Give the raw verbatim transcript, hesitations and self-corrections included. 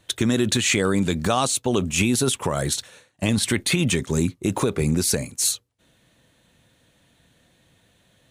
committed to sharing the gospel of Jesus Christ and strategically equipping the saints.